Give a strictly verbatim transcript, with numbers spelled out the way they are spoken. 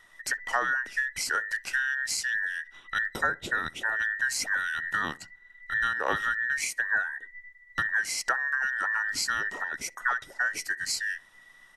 这抛物体现的天然性与太强强人的性能and another understand. Understanding the answer has quite fasted to see.